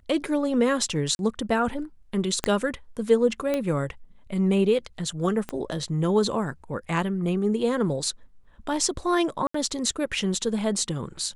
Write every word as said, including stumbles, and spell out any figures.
Edgar Lee Masters looked about him and discovered the village graveyard and made it as wonderful as Noah's Ark or Adam naming the animals by supplying honest inscriptions to the headstones.